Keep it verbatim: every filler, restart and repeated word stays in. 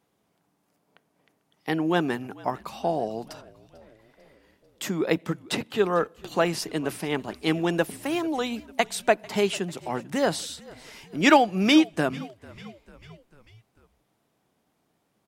and women are called to a particular place in the family. And when the family expectations are this, and you don't meet them,